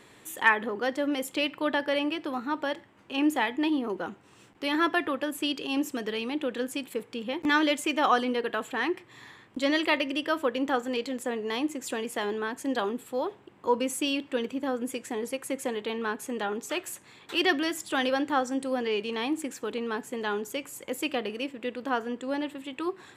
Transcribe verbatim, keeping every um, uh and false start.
Add होगा। जब हम स्टेट कोटा करेंगे तो वहाँ पर एम्स ऐड नहीं होगा। तो यहाँ पर टोटल सीट एम्स मदुरई में टोटल सीट फिफ्टी है। Now let's see the all India cut off rank. General category का fourteen thousand eight hundred seventy nine, six twenty seven marks in round four. OBC twenty three thousand six hundred six, six hundred ten marks in round six. EWS twenty one thousand two hundred eighty nine, six fourteen marks in round six. SC category fifty two thousand two hundred fifty to,